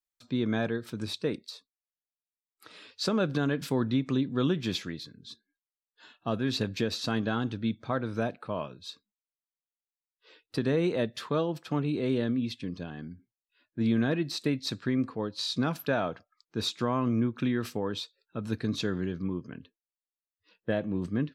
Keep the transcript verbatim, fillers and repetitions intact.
be a matter for the states. Some have done it for deeply religious reasons. Others have just signed on to be part of that cause. Today at twelve twenty a m Eastern Time, the United States Supreme Court snuffed out the strong nuclear force of the conservative movement. That movement,